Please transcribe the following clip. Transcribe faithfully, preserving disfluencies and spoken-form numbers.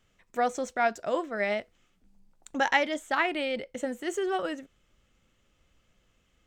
Brussels sprouts over it. But I decided, since this is what was